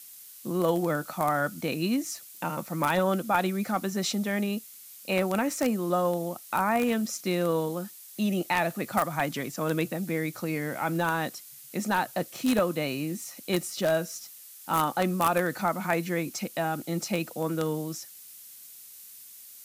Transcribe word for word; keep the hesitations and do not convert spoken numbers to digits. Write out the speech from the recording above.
lower carb days uh, for my own body recomposition journey. And when I say low, I am still eating adequate carbohydrates. I want to make that very clear. I'm not, it's not a keto days. It's just uh, a moderate carbohydrate t- um, intake on those